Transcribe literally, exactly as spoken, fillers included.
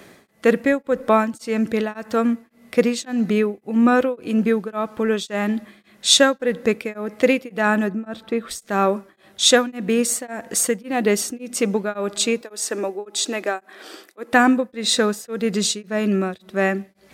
trpel pod Poncijem Pilatom, križan bil, umrl in bil v grob položen, šel pred pekel, tretji dan od mrtvih vstal, šel v nebesa, sedi na desnici Boga Očeta Vsemogočnega, od tam bo prišel soditi žive in mrtve.